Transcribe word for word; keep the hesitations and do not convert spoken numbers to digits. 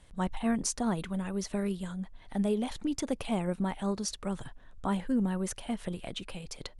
My parents died when I was very young, and they left me to the care of my eldest brother, by whom I was carefully educated.